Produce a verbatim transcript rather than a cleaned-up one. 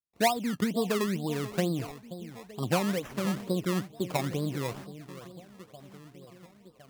Why do people believe weird things? And when does things thinking become dangerous?